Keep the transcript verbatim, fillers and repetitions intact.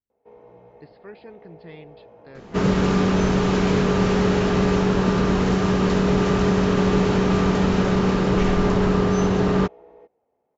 This version contained the